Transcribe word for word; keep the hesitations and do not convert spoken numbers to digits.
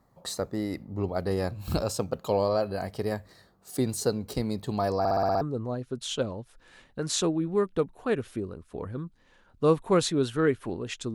tapi belum ada yang sempat kelola, dan akhirnya Vincent came into my life than life itself, and so we worked up quite a feeling for him, though of course he was very foolish to